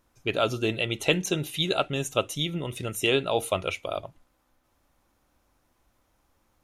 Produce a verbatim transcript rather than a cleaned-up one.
wird also den Emittenten viel administrativen und finanziellen Aufwand ersparen.